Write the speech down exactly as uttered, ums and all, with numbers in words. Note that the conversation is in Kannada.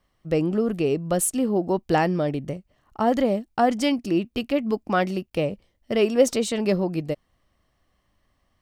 ಬೆಂಗ್ಳೂರ್ಗೆ ಬಸ್ಲಿ ಹೋಗೋ ಪ್ಲಾನ್ ಮಾಡಿದ್ದೆ, ಆದ್ರೆ ಅರ್ಜೆಂಟ್ಲಿ ಟಿಕೆಟ್ ಬುಕ್ ಮಾಡ್ಲಿಕ್ಕೆ ರೈಲ್ವೆ ಸ್ಟೇಷನ್‌ಗೆ ಹೋಗಿದ್ದೆ.